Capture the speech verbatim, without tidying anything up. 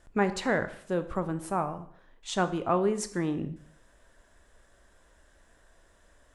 My turf, though Provençal, shall be always green.